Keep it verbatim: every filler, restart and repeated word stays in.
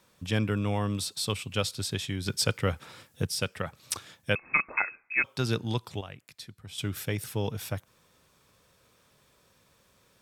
gender norms, social justice issues, et cetera, et cetera. What does it look like to pursue faithful, effective